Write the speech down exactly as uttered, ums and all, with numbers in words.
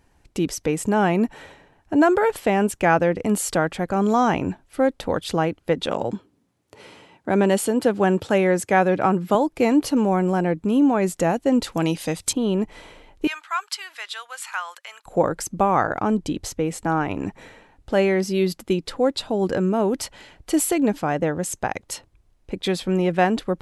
Deep Space Nine, a number of fans gathered in Star Trek Online for a torchlight vigil. Reminiscent of when players gathered on Vulcan to mourn Leonard Nimoy's death in twenty fifteen, the impromptu vigil was held in Quark's bar on Deep Space Nine. Players used the torch hold emote to signify their respect. Pictures from the event were